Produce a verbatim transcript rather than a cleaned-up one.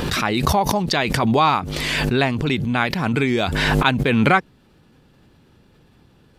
ไขข้อข้องใจคำว่าแหล่งผลิตนายทหารเรืออันเป็นราก